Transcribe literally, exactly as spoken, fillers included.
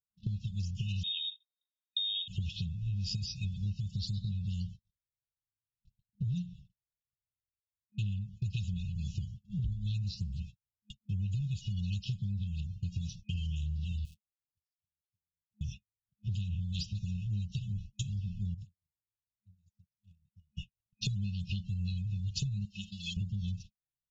if it was that question in the sense of working for something that what um, it doesn't matter about that. We understand that. And we do this thing and I keep moving on because uh, uh, again, I'm just thinking of really different different too many people, there were too many people I believe